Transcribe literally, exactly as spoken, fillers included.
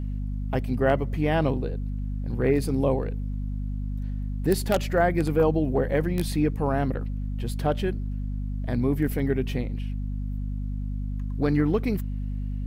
I can grab a piano lid and raise and lower it. This touch drag is available wherever you see a parameter. Just touch it and move your finger to change. When you're looking